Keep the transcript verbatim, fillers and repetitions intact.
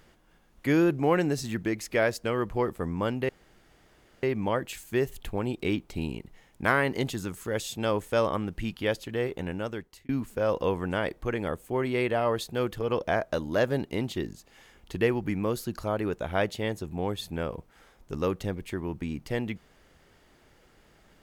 Good morning. This is your Big Sky Snow Report for Monday, March fifth, twenty eighteen. Nine inches of fresh snow fell on the peak yesterday, and another two fell overnight, putting our forty-eight hour snow total at eleven inches. Today will be mostly cloudy with a high chance of more snow. The low temperature will be ten